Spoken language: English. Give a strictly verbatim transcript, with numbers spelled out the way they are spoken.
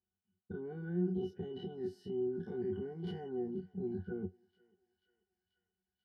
A woman is painting a scene on the Grand Canyon in her